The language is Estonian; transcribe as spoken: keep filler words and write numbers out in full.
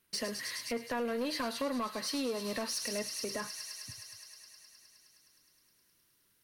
et tal on isa surmaga siiani raske leppida.